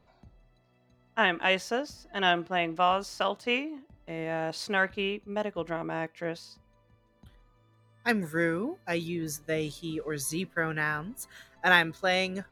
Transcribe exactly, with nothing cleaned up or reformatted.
I'm Isis, and I'm playing Vaz Selty, a uh, snarky medical drama actress. I'm Rue. I use they, he, or Z pronouns, and I'm playing